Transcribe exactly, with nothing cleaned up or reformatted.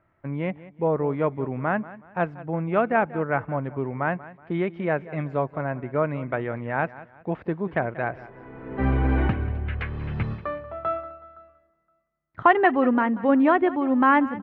با رویا برومند از بنیاد عبدالرحمن برومند که یکی از امضا کنندگان این بیانیه است گفتگو کرده است. خانم برومند، بنیاد برومند